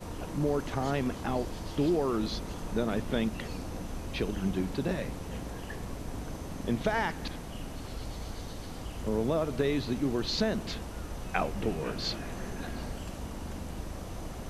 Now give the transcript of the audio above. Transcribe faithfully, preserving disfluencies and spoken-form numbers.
more time outdoors than I think children do today. In fact, there were a lot of days that you were sent outdoors.